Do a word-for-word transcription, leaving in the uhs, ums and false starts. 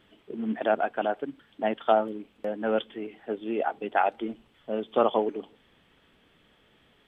ምምሕዳር ኣካላትን ናይ ተኻቢ ነበርቲ ህዝቢ ዓበይቲ ዓዲ ዝተረኸብሉ